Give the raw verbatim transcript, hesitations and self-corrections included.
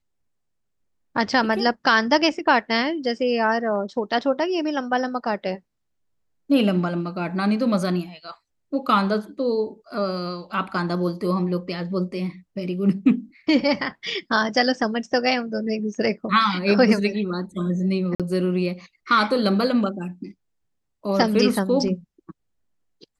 अच्छा, ठीक है। मतलब कांदा कैसे काटना है? जैसे यार छोटा छोटा, ये भी लंबा लंबा काटे है? नहीं, लंबा लंबा काटना, नहीं तो मजा नहीं आएगा। वो कांदा तो अ, आप कांदा बोलते हो, हम लोग प्याज बोलते हैं। Very good. हाँ चलो, समझ तो गए हम दोनों एक दूसरे को। हाँ, एक कोई दूसरे बात। की बात समझनी बहुत जरूरी है। हाँ, तो लंबा लंबा काटना है और फिर समझी उसको समझी।